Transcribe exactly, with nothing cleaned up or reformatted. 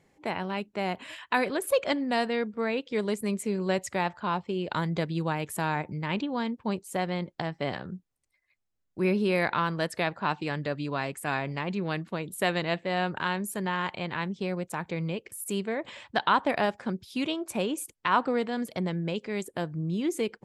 That I like that. All right, let's take another break. You're listening to Let's Grab Coffee on W Y X R ninety-one point seven F M. We're here on Let's Grab Coffee on W Y X R ninety-one point seven F M. I'm Sanaa, and I'm here with Doctor Nick Seaver, the author of Computing Taste, Algorithms, and the Makers of Music